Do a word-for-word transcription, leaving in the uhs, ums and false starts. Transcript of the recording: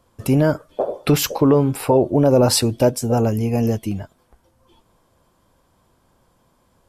Llatina, Tusculum fou una de les ciutats de la Lliga Llatina.